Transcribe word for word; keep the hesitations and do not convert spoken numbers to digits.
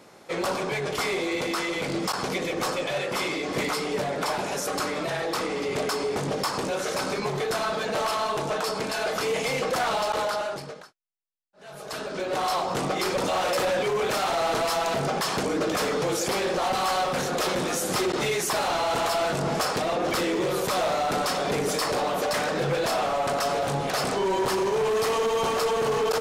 بيك كتبت أرقيبي أرجع حسبين عليك نختم كلامنا وقلبنا في حداد قلبنا يبقى يا الولاد والديكوس في الطراب اختم الاستديسات ربي وفاك يكسب طرف عن البلاد